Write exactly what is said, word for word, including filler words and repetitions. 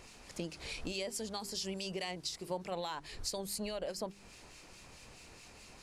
E essas nossas imigrantes que vão para lá são, senhor, são